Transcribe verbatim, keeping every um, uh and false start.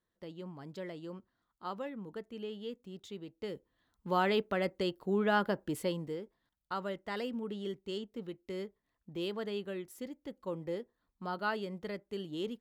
த்தையும் மஞ்சளையும் அவள் முகத்திலேயே தீற்றிவிட்டு வாழைப்பழத்தைக் கூழாகப் பிசைந்து அவள் தலைமுடியில் தேய்த்துவிட்டு தேவதைகள் சிரித்துக்கொண்டு மகா யந்திரத்தில் ஏறிக்